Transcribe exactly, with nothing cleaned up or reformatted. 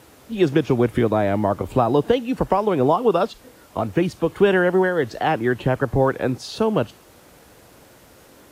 He is Mitchell Whitfield. I am Marco Flatlow. Thank you for following along with us on Facebook, Twitter, everywhere. It's at Your Tech Report, and so much